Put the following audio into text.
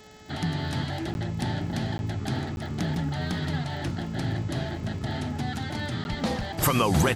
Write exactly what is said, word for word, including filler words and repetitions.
From the Red